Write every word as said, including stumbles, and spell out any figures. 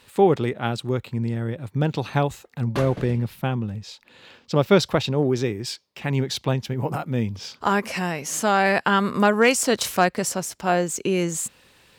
forwardly as working in the area of mental health and well-being of families. So my first question always is, can you explain to me what that means? Okay, so um, my research focus, I suppose, is